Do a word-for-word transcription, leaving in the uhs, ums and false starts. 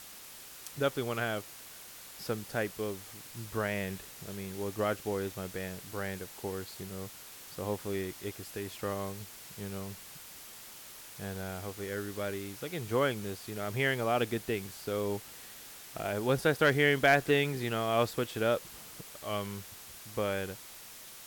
definitely want to have some type of brand. I mean, well, Garage Boy is my band brand, of course, you know. So hopefully it, it can stay strong, you know. And uh, hopefully everybody's like enjoying this. You know, I'm hearing a lot of good things. So uh, once I start hearing bad things, you know, I'll switch it up. Um, but